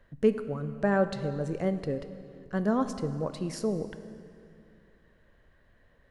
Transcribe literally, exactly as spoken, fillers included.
Big One bowed to him as he entered, and asked him what he sought.